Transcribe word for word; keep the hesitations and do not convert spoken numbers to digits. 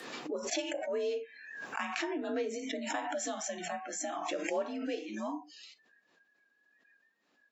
will take away, I can't remember, is it twenty-five percent or seventy-five percent of your body weight, you know.